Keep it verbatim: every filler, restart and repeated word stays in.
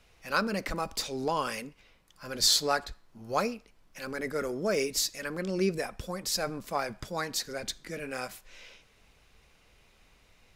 and I'm going to come up to line. I'm going to select white, and I'm going to go to weights, and I'm going to leave that zero point seven five points because that's good enough.